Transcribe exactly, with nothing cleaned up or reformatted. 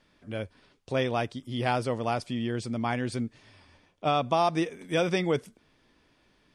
to play like he has over the last few years in the minors. And uh, Bob, the, the other thing with